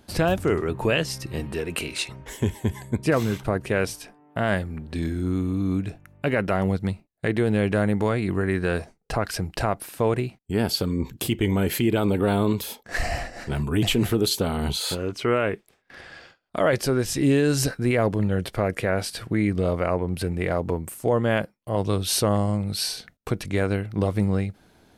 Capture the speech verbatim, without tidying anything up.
It's time for a request and dedication. It's the Album News Podcast. I'm Dude. I got Don with me. How you doing there, Donnie boy? You ready to talk some top forty? Yes, I'm keeping my feet on the ground, and I'm reaching for the stars. That's right. All right, so this is the Album Nerds Podcast. We love albums in the album format, all those songs put together lovingly.